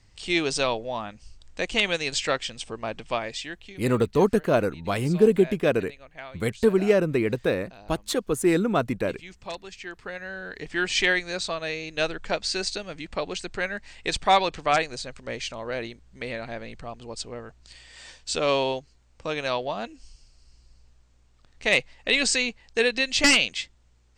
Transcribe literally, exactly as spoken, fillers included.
Q is L one. That came in the instructions for my device. Your Q என்னோட தோட்டக்காரர் பயங்கர கெட்டிக்காரரு. வெட்ட வெளியா இருந்த இடத்த பச்சை பசேல்னு மாத்திட்டாரு. If you've published your printer, if you're sharing this on another cup system, if you publish the printer, it's probably providing this information already. You may not have any problems whatsoever. So, plug in L one. Okay, and you'll see that it didn't change.